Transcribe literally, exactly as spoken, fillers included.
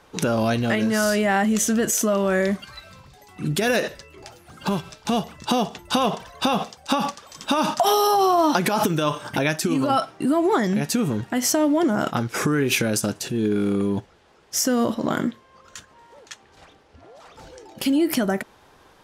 though, I noticed. I know, yeah, he's a bit slower. Get it! Ho, ho, ho, ho, ho, ho, ho! Oh! I got them, though. I got two you of got, them. You got one? I got two of them. I saw one up. I'm pretty sure I saw two. So, hold on. Can you kill that guy?